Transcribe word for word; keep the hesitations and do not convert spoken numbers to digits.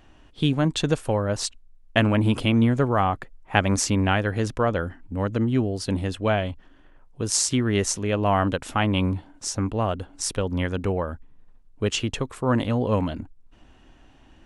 He went to the forest, and when he came near the rock, having seen neither his brother nor the mules in his way, was seriously alarmed at finding some blood spilled near the door, which he took for an ill omen.